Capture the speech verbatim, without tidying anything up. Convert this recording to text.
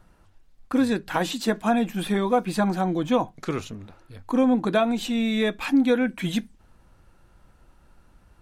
그래서 다시 재판해 주세요가 비상상고죠? 그렇습니다. 예. 그러면 그 당시의 판결을 뒤집